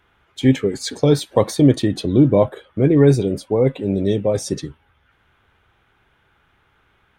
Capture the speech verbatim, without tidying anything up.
Due to its close proximity to Lubbock, many residents work in the nearby city.